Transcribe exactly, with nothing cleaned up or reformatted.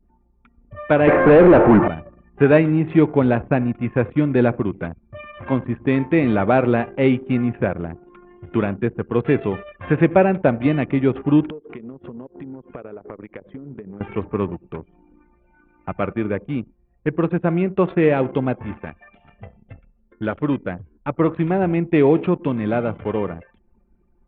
Para extraer la pulpa, se da inicio con la sanitización de la fruta, consistente en lavarla e higienizarla. Durante este proceso, se separan también aquellos frutos que no son óptimos para la fabricación de nuestros productos. A partir de aquí, el procesamiento se automatiza. La fruta, aproximadamente ocho toneladas por hora,